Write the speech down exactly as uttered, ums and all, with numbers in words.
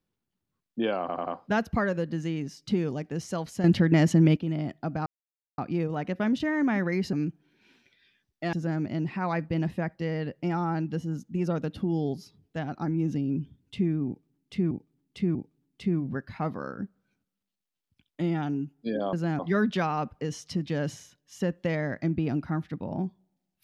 Yeah. That's part of the disease too, like this self-centeredness and making it about, about you. Like if I'm sharing my racism and how I've been affected, and this is these are the tools that I'm using to to to to recover. And yeah. your job is to just sit there and be uncomfortable